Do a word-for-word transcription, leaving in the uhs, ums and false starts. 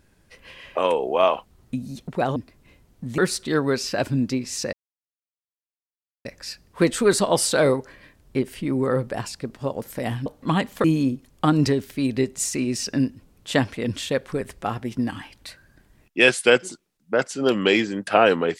Oh, wow. Well, the first year was seventy-six, which was also, if you were a basketball fan, my first undefeated season championship with Bobby Knight. Yes, that's that's an amazing time. I